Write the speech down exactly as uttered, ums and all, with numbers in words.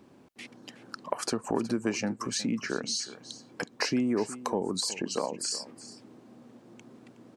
After four division procedures, a tree of codes results.